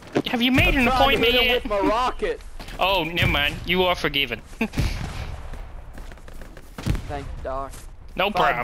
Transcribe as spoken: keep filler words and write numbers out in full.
Have you made I'm an appointment to yet? With my rocket. Oh, never mind. You are forgiven. Thanks, Doc. No Bye. problem.